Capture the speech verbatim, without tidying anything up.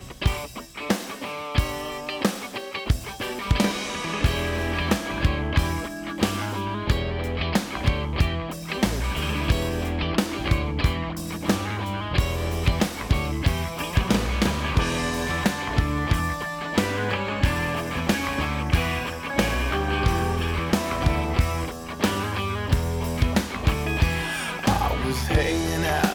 Hanging out